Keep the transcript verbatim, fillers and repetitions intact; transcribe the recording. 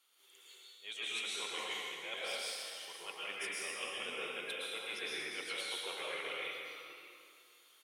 És un sector econòmic divers, format principalment per entitats petites i diverses poc a veure.